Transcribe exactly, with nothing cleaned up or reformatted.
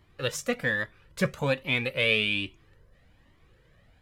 the sticker to put in a